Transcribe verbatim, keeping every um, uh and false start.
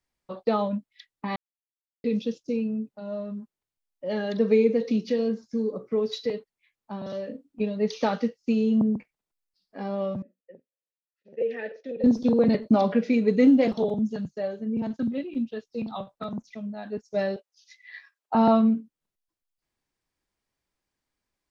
lockdown, and interesting um, uh, the way the teachers who approached it, uh, you know, they started seeing, um, they had students do an ethnography within their homes themselves, and we had some really interesting outcomes from that as well. Um,